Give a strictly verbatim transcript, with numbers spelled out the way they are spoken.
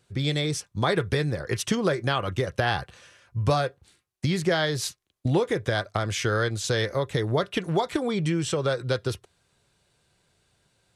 be an ace, might have been there. It's too late now to get that. But these guys look at that, I'm sure, and say, okay, what can what can we do so that, that this